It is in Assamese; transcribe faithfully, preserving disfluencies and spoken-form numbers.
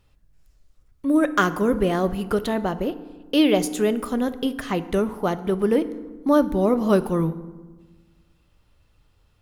মোৰ আগৰ বেয়া অভিজ্ঞতাৰ বাবে এই ৰেষ্টুৰেণ্টখনত এই খাদ্যৰ সোৱাদ ল'বলৈ মই বৰ ভয় কৰোঁ।